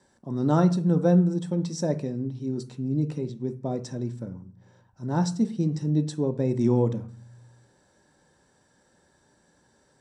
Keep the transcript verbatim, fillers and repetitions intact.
On the night of November the twenty-second, he was communicated with by telephone and asked if he intended to obey the order.